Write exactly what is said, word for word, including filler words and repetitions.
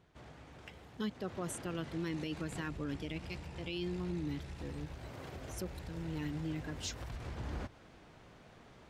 Nagy tapasztalatom ebbe igazából a gyerekek terén van, mert ö, szoktam járni legalábbis